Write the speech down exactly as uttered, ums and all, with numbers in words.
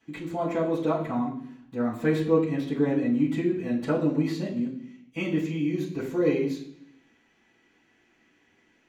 you can fly travels dot com. They're on Facebook, Instagram, and YouTube, and tell them we sent you. And if you use the phrase